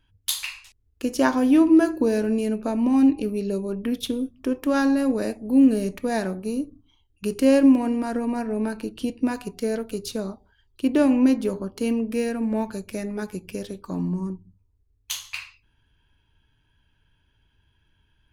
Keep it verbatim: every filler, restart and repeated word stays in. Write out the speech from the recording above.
Kicako yub me kwero nino pa mon i wi lobo ducu tutwalle wek gunge twerogi giter mon marom aroma ki kit ma kitero ki co ki dong me juko tim gero mo keken ma kiketo i kom mon.